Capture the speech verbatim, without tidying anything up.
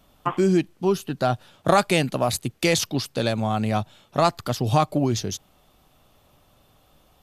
pystytään rakentavasti keskustelemaan ja ratkaisuhakuisesti